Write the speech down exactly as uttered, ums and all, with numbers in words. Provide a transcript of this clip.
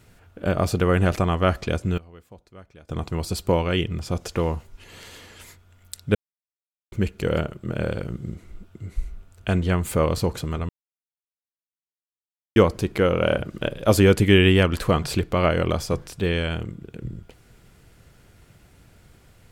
Alltså det var en helt annan verklighet. Nu har vi fått verkligheten att vi måste spara in. Så att då det är mycket eh, en jämförelse också mellan. Jag tycker eh, alltså jag tycker det är jävligt skönt att slippa Raiola, så att det